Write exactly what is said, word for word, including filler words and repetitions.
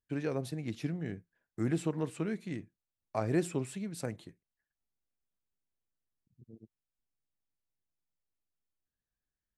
sürece adam seni geçirmiyor. Öyle sorular soruyor ki ahiret sorusu gibi sanki.